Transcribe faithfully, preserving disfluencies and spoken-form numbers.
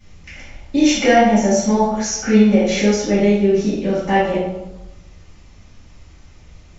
Each gun has a small screen that shows whether you hit your target.